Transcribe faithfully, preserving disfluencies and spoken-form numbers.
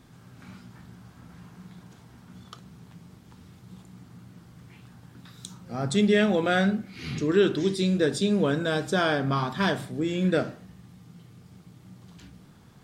啊，今天我们主日读经的经文呢，在马太福音的